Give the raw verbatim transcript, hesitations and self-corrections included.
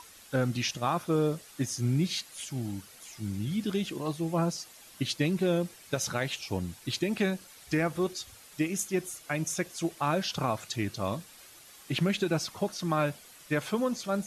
ähm, die Strafe ist nicht zu, zu niedrig oder sowas. Ich denke, das reicht schon. Ich denke, der wird, der ist jetzt ein Sexualstraftäter. Ich möchte das kurz mal, der fünfundzwanzig